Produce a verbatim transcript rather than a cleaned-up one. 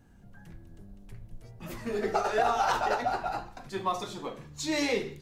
ja, ty master chef. Tři,